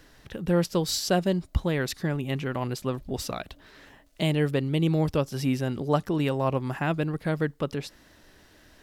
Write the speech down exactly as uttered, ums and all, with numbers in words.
There are still seven players currently injured on this Liverpool side. And there have been many more throughout the season. Luckily, a lot of them have been recovered, but there's